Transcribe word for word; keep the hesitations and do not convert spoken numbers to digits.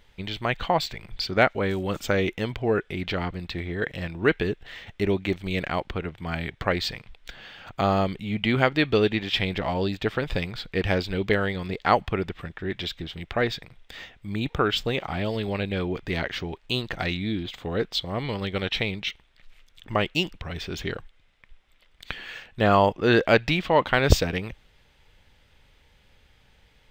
changes my costing. So that way, once I import a job into here and rip it, it'll give me an output of my pricing. Um, you do have the ability to change all these different things. It has no bearing on the output of the printer. It just gives me pricing. Me personally, I only want to know what the actual ink I used for it, so I'm only going to change my ink prices here. Now, a default kind of setting